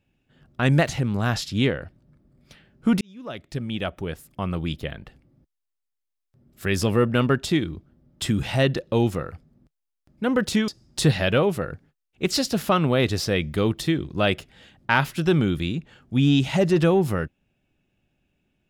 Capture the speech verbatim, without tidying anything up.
I met him last year. Who do you like to meet up with on the weekend? Phrasal verb number two, to head over. Number two, to head over. It's just a fun way to say go to, like after the movie, we headed over.